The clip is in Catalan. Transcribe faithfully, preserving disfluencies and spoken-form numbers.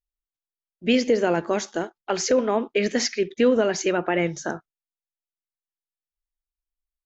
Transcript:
Vist des de la costa, el seu nom és descriptiu de la seva aparença.